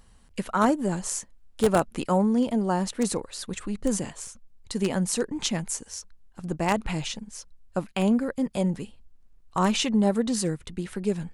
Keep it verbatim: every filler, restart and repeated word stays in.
If I thus give up the only and last resource which we possess to the uncertain chances of the bad passions, of anger and envy, I should never deserve to be forgiven.